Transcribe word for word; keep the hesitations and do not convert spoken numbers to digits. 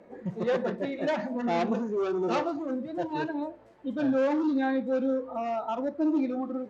ചെയ്യാൻ പറ്റിയില്ല. താമസിച്ചു. കാരണം ഇപ്പൊ ലോങ്ങിൽ ഞാനിപ്പോ ഒരു അറുപത്തഞ്ച് കിലോമീറ്റർ